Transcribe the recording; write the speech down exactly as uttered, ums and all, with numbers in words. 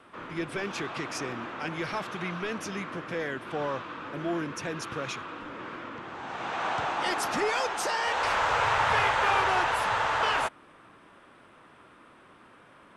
The adventure kicks in, and you have to be mentally prepared for a more intense pressure. It's Piątek! Big moment!